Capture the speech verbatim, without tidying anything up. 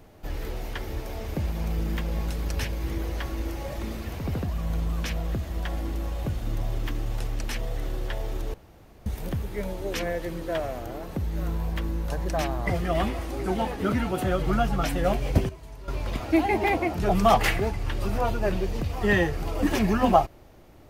예쁘게 오고 가야 됩니다. 갑시다. 오면 요거 여기를 보세요. 놀라지 마세요. 엄마. 지금 와도 되는 거지? 예. 일단 눌러봐.